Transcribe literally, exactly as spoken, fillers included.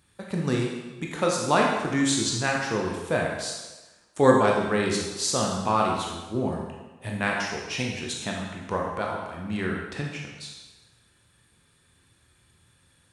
Secondly, because light produces natural effects, for by the rays of the sun bodies are warmed, and natural changes cannot be brought about by mere intentions.